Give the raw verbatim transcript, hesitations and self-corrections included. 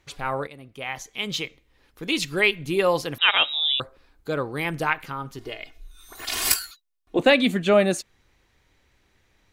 horsepower in a gas engine. For these great deals, and go to ram dot com today. Well, thank you for joining us.